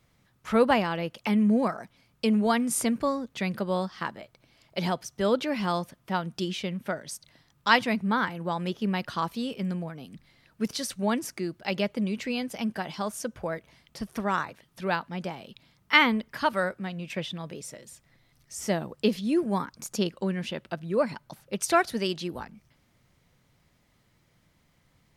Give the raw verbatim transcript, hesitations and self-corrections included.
probiotic, and more in one simple, drinkable habit. It helps build your health foundation first. I drank mine while making my coffee in the morning. With just one scoop, I get the nutrients and gut health support to thrive throughout my day and cover my nutritional bases. So, if you want to take ownership of your health, it starts with A G one.